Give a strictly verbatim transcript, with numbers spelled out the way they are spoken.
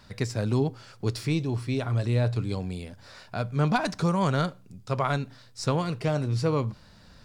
تعكسها له وتفيده في عملياته اليومية. من بعد كورونا طبعا سواء كانت بسبب